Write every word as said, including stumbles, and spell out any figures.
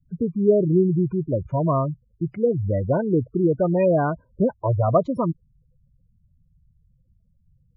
Two-tier रीण दिवपी प्लॅटफॉर्मांक इतले वेगान लोकप्रियता मेळ्ळ्या हें अजापाचें सामकें.